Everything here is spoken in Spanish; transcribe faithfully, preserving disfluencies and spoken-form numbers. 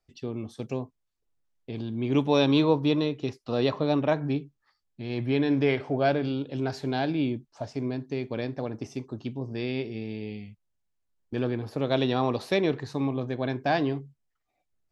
hecho, nosotros, el, mi grupo de amigos viene, que todavía juegan rugby, eh, vienen de jugar el, el nacional y fácilmente cuarenta, cuarenta y cinco equipos de, eh, de lo que nosotros acá le llamamos los seniors, que somos los de cuarenta años.